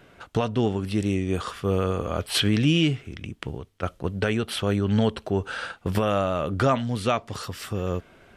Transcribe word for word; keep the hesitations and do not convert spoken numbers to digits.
плодовых деревьях отцвели, липа вот так вот дает свою нотку в гамму запахов